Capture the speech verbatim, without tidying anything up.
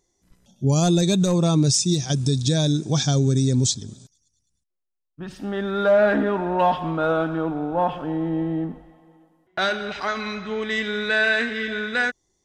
ولقد دورا مسيح الدجال وحاوري مسلم. بسم الله الرحمن الرحيم. الحمد لله الذي